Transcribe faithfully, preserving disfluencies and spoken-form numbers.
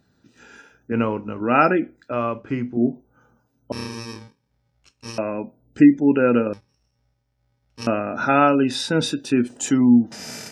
You know, neurotic uh, people, uh, people that are uh, highly sensitive to